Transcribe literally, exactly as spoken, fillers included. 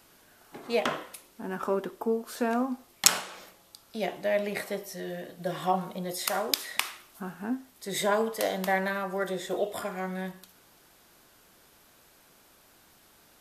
Ja. En een grote koelcel. Ja, daar ligt het, uh, de ham in het zout. Aha. Te zouten en daarna worden ze opgehangen